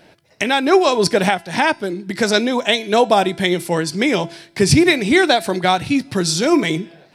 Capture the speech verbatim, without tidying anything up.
And I knew what was going to have to happen because I knew ain't nobody paying for his meal because he didn't hear that from God. He's presuming